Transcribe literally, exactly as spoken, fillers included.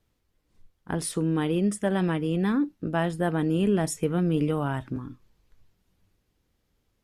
Els submarins de la marina va esdevenir la seva millor arma.